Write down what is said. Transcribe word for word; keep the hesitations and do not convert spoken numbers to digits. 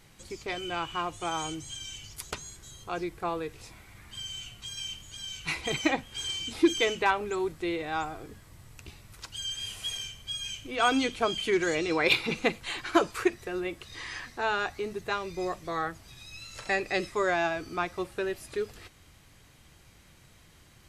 You can uh, have, um, how do you call it? You can download the uh, on your computer anyway. I'll put the link uh, in the down bar, and and for uh, Michael Phillips too.